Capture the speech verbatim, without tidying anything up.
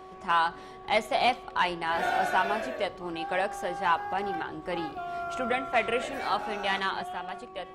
તથા એસએફઆઈના અસામાજિક તત્વોને કડક સજા આપવાની માંગ કરી. સ્ટુડન્ટ ફેડરેશન ઓફ ઇન્ડિયાના અસામાજિક તત્વો